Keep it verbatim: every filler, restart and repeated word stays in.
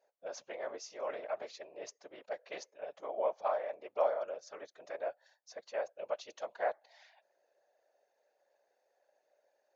uh, Spring M V C only application needs to be packaged uh, to a WAR file and deployed on a solid container such as Apache Tomcat.